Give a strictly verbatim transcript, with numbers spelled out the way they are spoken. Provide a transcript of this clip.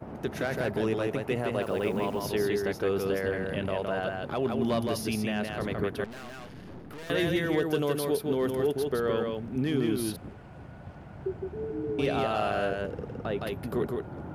The track, I believe, I think they have like a late model series that goes there and all that. I would love to see NASCAR make a return. Right here with the North North Wilkesboro news. Uh, like